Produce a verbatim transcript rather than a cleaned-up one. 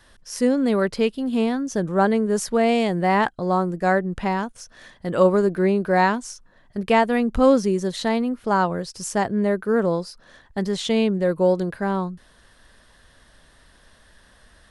Soon they were taking hands and running this way and that along the garden paths and over the green grass, and gathering posies of shining flowers to set in their girdles and to shame their golden crown.